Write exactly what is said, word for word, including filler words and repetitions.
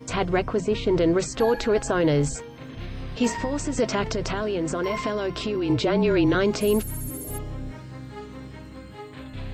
had requisitioned and restored to its owners. His forces attacked Italians on F L O Q in January nineteen